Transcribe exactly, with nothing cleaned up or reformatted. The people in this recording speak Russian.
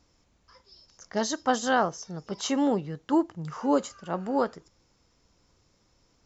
скажи пожалуйста ну почему youtube не хочет работать